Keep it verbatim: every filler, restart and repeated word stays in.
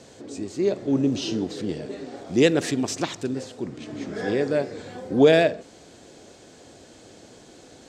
سياسية ونمشيوا فيها، لأن في مصلحة الناس الكل باش نمشيوا في هذا. و